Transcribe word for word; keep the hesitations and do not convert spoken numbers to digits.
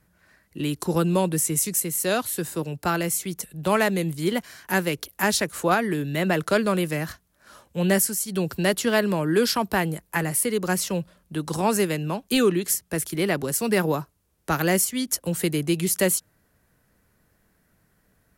Les couronnements de ses successeurs se feront par la suite dans la même ville, avec à chaque fois le même alcool dans les verres. On associe donc naturellement le champagne à la célébration de grands événements et au luxe parce qu'il est la boisson des rois. Par la suite, on fait des dégustations.